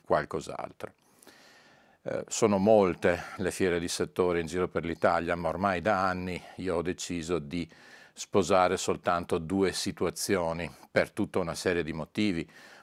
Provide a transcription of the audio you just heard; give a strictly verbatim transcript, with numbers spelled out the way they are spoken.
qualcos'altro. Eh, sono molte le fiere di settore in giro per l'Italia, ma ormai da anni io ho deciso di sposare soltanto due situazioni per tutta una serie di motivi,